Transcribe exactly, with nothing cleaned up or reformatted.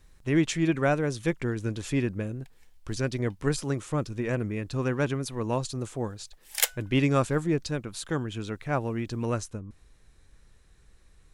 They retreated rather as victors than defeated men, presenting a bristling front to the enemy until their regiments were lost in the forest, and beating off every attempt of skirmishers or cavalry to molest them.